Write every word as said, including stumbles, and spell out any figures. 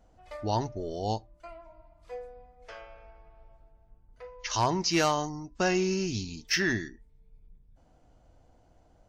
王勃。长江悲已滞，